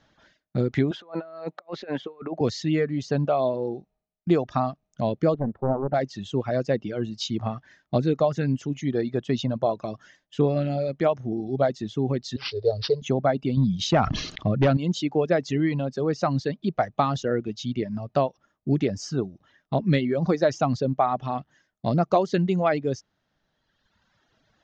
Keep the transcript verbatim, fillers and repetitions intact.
呃，比如说呢，高盛说，如果失业率升到 百分之六， 哦，标准普尔五百指数还要再跌 百分之二十七， 哦，这是高盛出具的一个最新的报告，说呢，标普五百指数会直指两千九百点以下，哦，两年期国债殖率呢则会上升一百八十二个基点，然后到 五点四五， 哦，美元会再上升 百分之八， 哦，那高盛另外一个